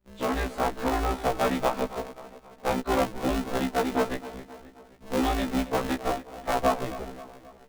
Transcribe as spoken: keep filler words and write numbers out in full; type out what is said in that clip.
ଜଣେ ସାଧାରଣ ସବାରି ବାହକ ତାଙ୍କର ଭୁଲ ଧରିପାରିବା ଦେଖି ସେମାନେ ବିପରୀତ ଠାବା ହୋଇଗଲେ।